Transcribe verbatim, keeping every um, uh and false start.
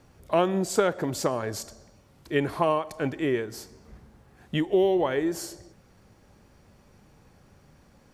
uncircumcised in heart and ears. You always